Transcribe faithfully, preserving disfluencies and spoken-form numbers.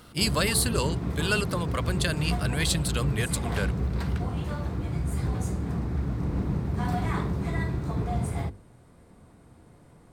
ఈ వయస్సులో పిల్లలు తమ ప్రపంచాన్ని అన్వేషించడం నేర్చుకుంటారు.